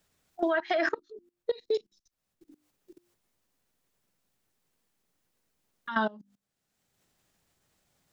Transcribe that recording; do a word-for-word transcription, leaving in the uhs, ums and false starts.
Thua theo. Ờ.